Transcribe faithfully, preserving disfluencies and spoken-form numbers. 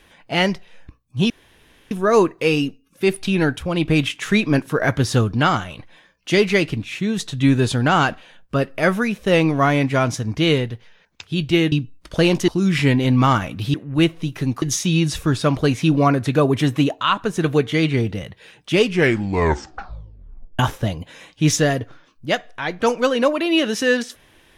And he wrote a fifteen or twenty page treatment for episode nine. J J can choose to do this or not, but everything Rian Johnson did, he did, he planted conclusion in mind. He, with the concluded seeds for someplace he wanted to go, which is the opposite of what J J did. J J left nothing. He said, yep, I don't really know what any of this is.